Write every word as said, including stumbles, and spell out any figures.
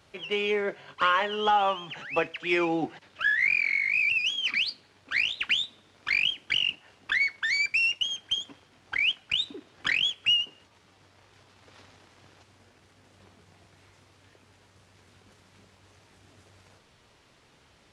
Dear, I love but you.